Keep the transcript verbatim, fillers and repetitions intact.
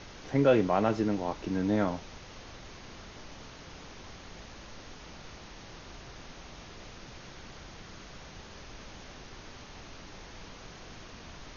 생각이 많아지는 것 같기는 해요.